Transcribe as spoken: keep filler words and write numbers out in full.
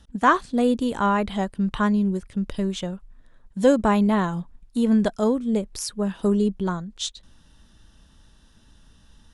That lady eyed her companion with composure, though by now even the old lips were wholly blanched.